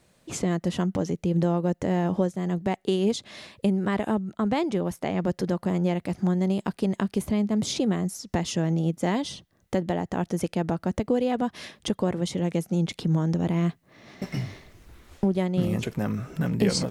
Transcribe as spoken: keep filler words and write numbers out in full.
iszonyatosan pozitív dolgot uh, hozzának be, és én már a, a Benji osztályában tudok olyan gyereket mondani, aki, aki szerintem simán special needs-es, tehát beletartozik ebbe a kategóriába, csak orvosilag ez nincs kimondva rá. Ugyanígy. Igen, csak nem, nem